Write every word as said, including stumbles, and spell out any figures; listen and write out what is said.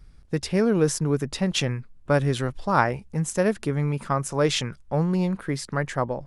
The tailor listened with attention, but his reply, instead of giving me consolation, only increased my trouble.